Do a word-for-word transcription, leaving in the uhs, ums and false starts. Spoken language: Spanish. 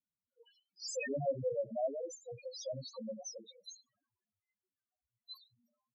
seamos gobernados por personas como nosotros.